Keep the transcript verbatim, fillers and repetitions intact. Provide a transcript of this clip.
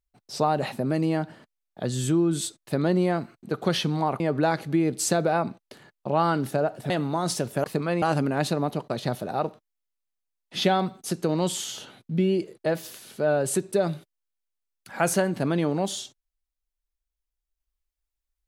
صالح ثمانية، عزوز ثمانية، The Question Mark بلاك بيرد سبعة، ران ثلاثة، مانستر ثمانية، ثلاثة من عشرة ما أتوقع شاف العرض، هشام ستة ونص، بي اف ستة، حسن ثمانية ونص،